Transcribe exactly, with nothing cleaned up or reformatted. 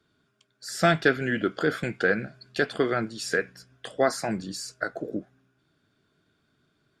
cinq avenue de Préfontaine, quatre-vingt-dix-sept, trois cent dix à Kourou